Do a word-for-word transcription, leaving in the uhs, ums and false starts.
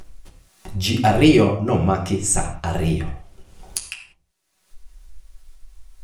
Ji ariyo nomaki saa ariyo